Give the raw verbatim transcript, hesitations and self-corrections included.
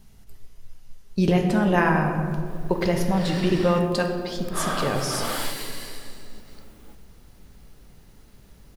Il atteint la au classement du Billboard Top Hit Seekers.